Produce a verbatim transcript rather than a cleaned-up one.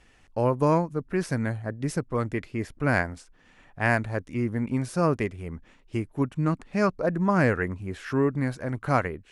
Although the prisoner had disappointed his plans, and had even insulted him, he could not help admiring his shrewdness and courage.